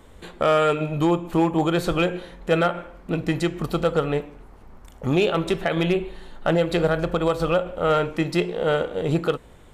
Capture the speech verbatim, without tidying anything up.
दूध फ्रूट वगैरे सगळे त्यांना त्यांची पूर्तता करणे. मी आमची फॅमिली आणि आमच्या घरातले परिवार सगळं त्यांची हे कर